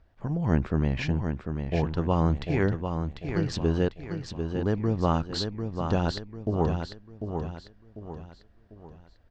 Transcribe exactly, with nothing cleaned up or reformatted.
For more information, more information or to volunteer, or to volunteer please visit, please visit LibriVox dot org.